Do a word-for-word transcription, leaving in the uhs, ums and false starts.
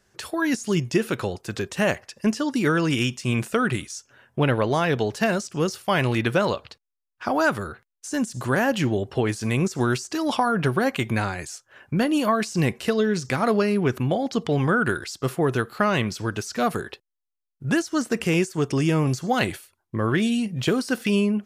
notoriously difficult to detect until the early eighteen thirties, when a reliable test was finally developed. However, since gradual poisonings were still hard to recognize, many arsenic killers got away with multiple murders before their crimes were discovered. This was the case with Leon's wife, Marie Josephine